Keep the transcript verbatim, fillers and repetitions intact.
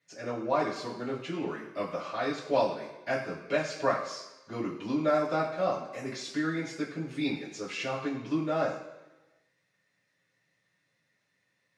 and a wide assortment of jewelry of the highest quality at the best price. Go to Blue Nile dot com and experience the convenience of shopping Blue Nile.